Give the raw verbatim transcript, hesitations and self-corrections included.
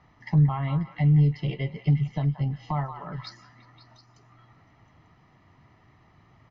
combined and mutated into something far worse.